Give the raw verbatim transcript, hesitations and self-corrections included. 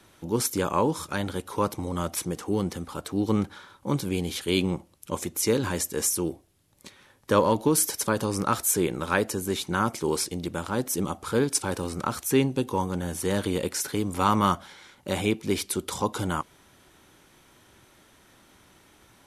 August ja auch ein Rekordmonat mit hohen Temperaturen und wenig Regen. Offiziell heißt es so. Der August zweitausendachtzehn reihte sich nahtlos in die bereits im April zweitausendachtzehn begonnene Serie extrem warmer, erheblich zu trockener